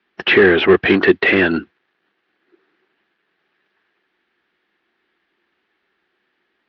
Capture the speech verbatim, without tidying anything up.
The chairs were painted tan.